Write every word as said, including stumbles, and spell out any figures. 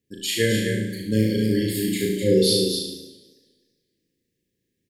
The chairman could not agree for trip policies.